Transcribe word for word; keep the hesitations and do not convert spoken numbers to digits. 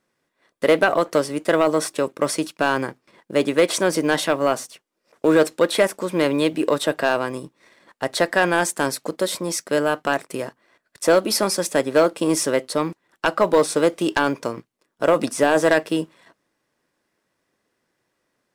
Treba o to s vytrvalosťou prosiť Pána, veď večnosť je naša vlast. Už od počiatku sme v nebi očakávaní a čaká nás tam skutočne skvelá partia. Chcel by som sa stať veľkým svetcom, ako bol svätý Anton, robiť zázraky,